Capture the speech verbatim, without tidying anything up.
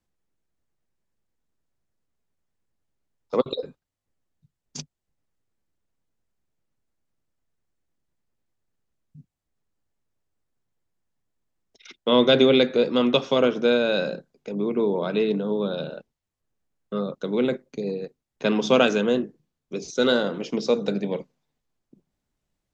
طب انت ما هو قاعد يقول لك ممدوح فرج ده، كان بيقولوا عليه ان هو اه كان بيقول لك آه، كان مصارع زمان، بس انا مش مصدق دي برضه.